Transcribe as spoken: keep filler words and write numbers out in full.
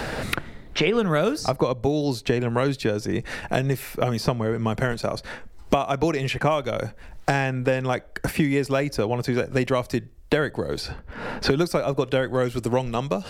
Jalen Rose? I've got a Bulls Jalen Rose jersey, and if I mean somewhere in my parents' house, but I bought it in Chicago, and then like a few years later, one or two, they drafted Derrick Rose. So it looks like I've got Derrick Rose with the wrong number.